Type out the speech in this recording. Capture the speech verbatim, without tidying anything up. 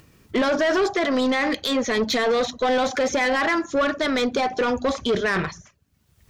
Los dedos terminan ensanchados con los que se agarran fuertemente a troncos y ramas.